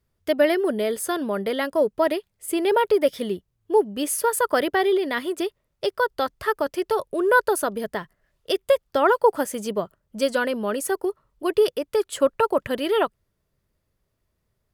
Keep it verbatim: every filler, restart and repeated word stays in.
ଯେତେବେଳେ ମୁଁ ନେଲ୍‌ସନ୍ ମଣ୍ଡେଲାଙ୍କ ଉପରେ ସିନେମାଟି ଦେଖିଲି, ମୁଁ ବିଶ୍ୱାସ କରିପାରିଲି ନାହିଁ ଯେ ଏକ ତଥାକଥିତ ଉନ୍ନତ ସଭ୍ୟତା ଏତେ ତଳକୁ ଖସିଯିବ ଯେ ଜଣେ ମଣିଷକୁ ଗୋଟିଏ ଏତେ ଛୋଟ କୋଠରୀରେ ରଖାଯିବ।